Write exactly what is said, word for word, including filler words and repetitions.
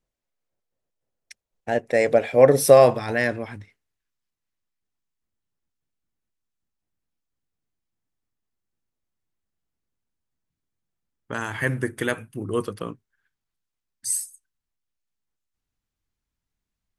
حتى يبقى الحوار صعب عليا لوحدي. بحب الكلاب والقطط أوي. بس